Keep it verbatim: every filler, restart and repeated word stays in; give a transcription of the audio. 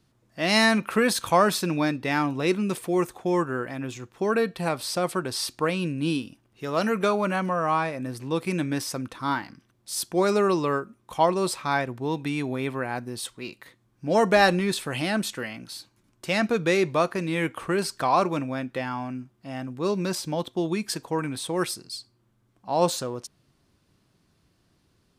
And Chris Carson went down late in the fourth quarter and is reported to have suffered a sprained knee. He'll undergo an M R I and is looking to miss some time. Spoiler alert, Carlos Hyde will be a waiver ad this week. More bad news for hamstrings. Tampa Bay Buccaneer Chris Godwin went down and will miss multiple weeks according to sources. Also, it's